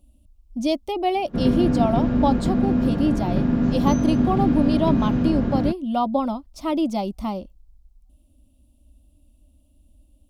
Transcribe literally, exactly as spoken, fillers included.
ଯେତେବେଳେ ଏହି ଜଳ ପଛକୁ ଫେରିଯାଏ, ଏହା ତ୍ରିକୋଣଭୂମିର ମାଟି ଉପରେ ଲବଣ ଛାଡ଼ିଯାଇଥାଏ ।